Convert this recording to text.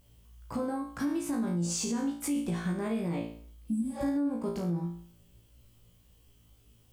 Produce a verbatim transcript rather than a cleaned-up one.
この神様にしがみついて離れない、みんな頼むことの